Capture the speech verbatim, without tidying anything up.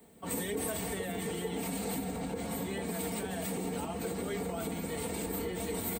आप देख सकते हैं ये ये नलका है, यहाँ पे कोई पानी नहीं, ये देखिए